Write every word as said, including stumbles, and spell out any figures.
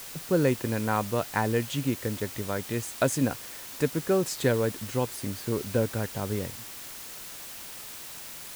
ꯎꯞꯄ ꯂꯩꯇꯅ ꯅꯥꯕ ꯑꯦꯂꯔꯖꯤꯒꯤ ꯀꯟꯖꯪꯇꯤꯚꯥꯏꯇꯤꯁ ꯑꯁꯤꯅ ꯇꯤꯄꯤꯀꯦꯜ ꯁ꯭ꯇꯦꯔꯣꯏꯗ ꯗ꯭ꯔꯣꯞꯁꯤꯡꯁꯨ ꯗꯔꯀꯥꯔ ꯇꯥꯕ ꯌꯥꯏ꯫